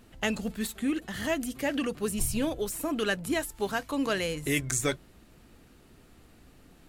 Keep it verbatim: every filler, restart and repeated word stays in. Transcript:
Un groupuscule radical de l'opposition au sein de la diaspora congolaise. Exact.